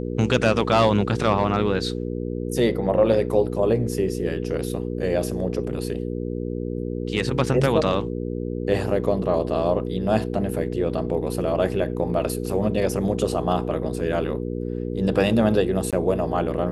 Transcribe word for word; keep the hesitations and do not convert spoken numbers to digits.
¿Nunca te ha tocado, nunca has trabajado en algo de eso? Sí, como roles de cold calling, sí, sí he hecho eso. Eh, hace mucho, pero sí. Y eso es bastante Eso agotador. es recontra agotador y no es tan efectivo tampoco. O sea, la verdad es que la conversión, o sea, uno tiene que hacer muchas llamadas para conseguir algo. Independientemente de que uno sea bueno o malo, realmente.